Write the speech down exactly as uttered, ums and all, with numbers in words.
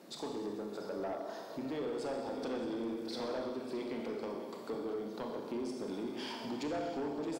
ಇಸ್ಕೊಂಡಿದೆ ಅಂತಕ್ಕಲ್ಲ. ಹಿಂದೆ ಎರಡು ಸಾವಿರದ ಹತ್ತರಲ್ಲಿ ಸೌರಾವತಿ ಫೇಕ್ ಎಂಟರ್ ಇಂಥ ಕೇಸ್ನಲ್ಲಿ ಗುಜರಾತ್ ಕೋರ್ಟ್ನಲ್ಲಿ